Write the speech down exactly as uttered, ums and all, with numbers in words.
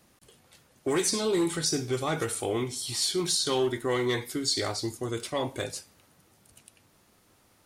Originally interested in the vibraphone, he soon saw the growing enthusiasm for the trumpet.